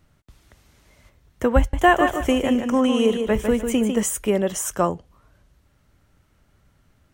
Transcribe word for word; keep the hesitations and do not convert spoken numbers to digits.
Dyweda wrthi yn glir beth wyt ti'n dysgu yn yr ysgol.